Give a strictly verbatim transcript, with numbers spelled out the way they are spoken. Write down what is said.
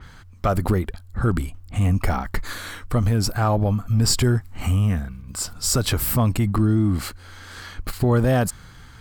by the great Herbie Hancock from his album Mister Hands. Such a funky groove. Before that,